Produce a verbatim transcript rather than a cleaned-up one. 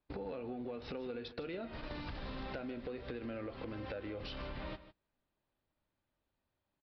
o algún walkthrough de la historia, también podéis pedírmelo en los comentarios.